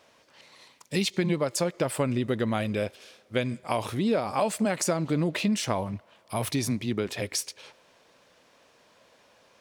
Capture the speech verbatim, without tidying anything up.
Ich bin überzeugt davon, liebe Gemeinde, wenn auch wir aufmerksam genug hinschauen auf diesen Bibeltext,